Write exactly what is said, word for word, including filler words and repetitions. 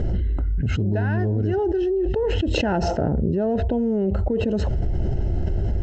Да, дело даже не в том, что часто. Дело в том, какой у тебя расход